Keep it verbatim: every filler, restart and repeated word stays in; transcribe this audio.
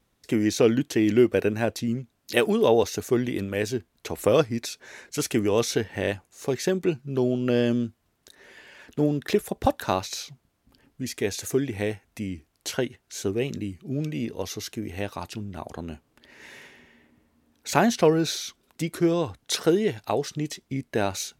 skal vi så lytte til i løbet af den her time. Ja, udover selvfølgelig en masse top fyrre hits, så skal vi også have for eksempel nogle, øh, nogle klip fra podcasts. Vi skal selvfølgelig have de tre sædvanlige ugenlige, og så skal vi have radionauterne. Science Stories, de kører tredje afsnit i deres